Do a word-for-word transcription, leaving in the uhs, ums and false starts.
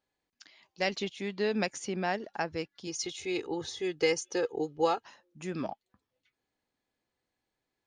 L'altitude maximale avec est située au sud-est au bois du Mont.